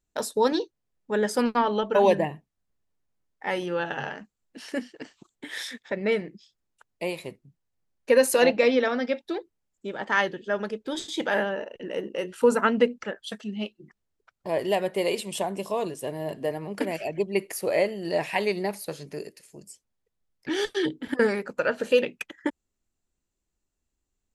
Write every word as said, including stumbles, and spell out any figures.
أسواني ولا صنع الله هو إبراهيم؟ ده. أيوة. فنان. اي خدمه. كده السؤال اه الجاي لو أنا جبته يبقى تعادل، لو ما جبتوش يبقى ال- ال- الفوز عندك بشكل نهائي. آه، لا ما تلاقيش، مش عندي خالص. انا ده انا ممكن اجيب لك سؤال حلل نفسه عشان ت- تفوزي. كتر ألف خيرك.